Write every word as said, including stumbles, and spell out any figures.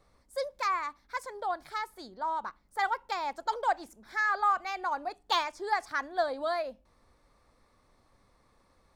ซึ่งแกถ้าฉันโดนแค่สี่รอบอะแสดงว่าแกจะต้องโดนอีกสิบห้ารอบแน่นอนเว้ยแกเชื่อฉันเลยเว้ย